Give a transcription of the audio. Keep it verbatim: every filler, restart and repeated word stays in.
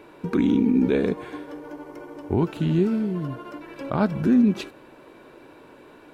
prinde. Ochii ei adânci